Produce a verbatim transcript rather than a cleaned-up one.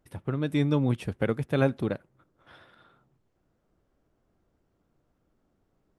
Estás prometiendo mucho, espero que esté a la altura.